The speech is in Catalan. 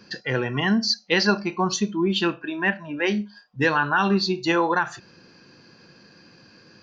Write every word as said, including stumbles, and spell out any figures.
elements és el que constitueix el primer nivell de l'anàlisi geogràfica.